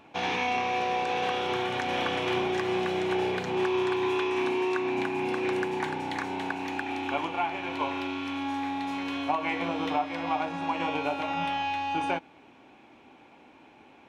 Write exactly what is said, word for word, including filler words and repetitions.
Lagu terakhir ya kok. Oke, ini lagu terakhir. Terima kasih semuanya udah datang. Sukses.